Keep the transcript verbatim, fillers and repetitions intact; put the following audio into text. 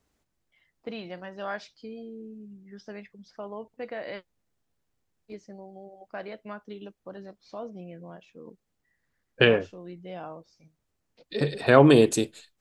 Trilha, mas eu acho que, justamente como você falou, pegar, é, assim, não, não, não faria uma trilha, por exemplo, sozinha, não acho, não É, acho o ideal, assim. é, realmente.